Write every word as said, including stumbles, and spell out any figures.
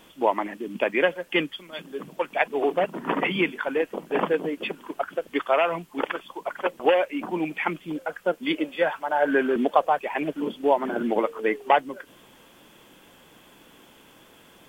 ومعناها نتاع دراسه كانت ثم نقول تاع الضغوطات هي اللي خلات الاساتذه يتشبكوا اكثر بقرارهم ويتمسكوا اكثر ويكونوا متحمسين اكثر لانجاح معناها المقاطعه تاع في الاسبوع معناها المغلق هذاك بعد ما